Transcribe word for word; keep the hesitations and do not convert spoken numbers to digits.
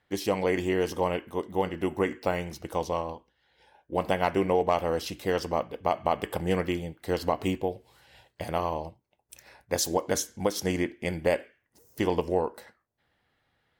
this young lady here is going to go, going to do great things because uh, one thing I do know about her is she cares about about, about the community and cares about people, and uh, that's what that's much needed in that field of work.